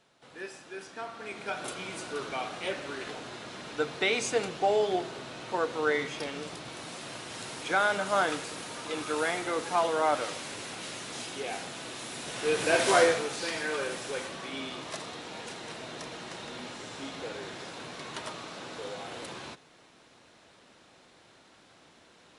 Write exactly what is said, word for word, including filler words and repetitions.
This, this company cut tees for about everyone. The Basin Bowl Corporation, John Hunt in Durango, Colorado. Yeah. That's why I was saying earlier, it's like the feet cutters.